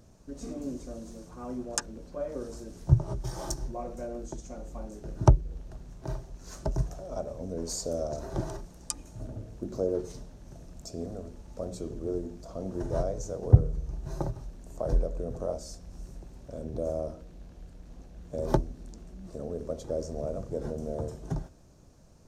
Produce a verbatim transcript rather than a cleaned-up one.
routine in terms of how you want them to play, or is it a lot of veterans just trying to find their different? I don't know. There's uh, we played a team, a bunch of really hungry guys that were fired up to impress, and uh, and you know we had a bunch of guys in the lineup, get them in there